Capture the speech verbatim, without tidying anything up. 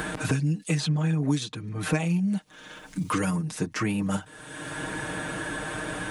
Then is my wisdom vain? Groaned the dreamer.